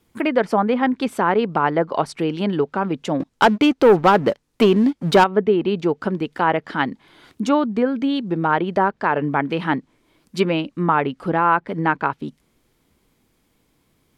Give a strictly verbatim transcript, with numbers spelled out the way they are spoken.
ਅੰਕੜੇ ਦਰਸਾਉਂਦੇ ਹਨ ਕਿ ਸਾਰੇ ਬਾਲਗ ਆਸਟ੍ਰੇਲੀਅਨ ਲੋਕਾਂ ਵਿੱਚੋਂ ਅੱਧੇ ਤੋਂ ਵੱਧ ਤਿੰਨ ਜਾਂ ਵਧੇਰੇ ਜੋਖਮ ਦੇ ਕਾਰਕ ਹਨ ਜੋ ਦਿਲ ਦੀ ਬਿਮਾਰੀ ਦਾ ਕਾਰਨ ਬਣਦੇ ਹਨ, ਜਿਵੇਂ ਮਾੜੀ ਖੁਰਾਕ, ਨਾਕਾਫੀ